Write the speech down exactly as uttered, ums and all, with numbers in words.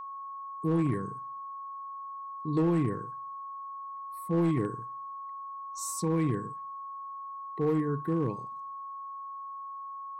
Oyer, lawyer, foyer, Sawyer, boy or girl.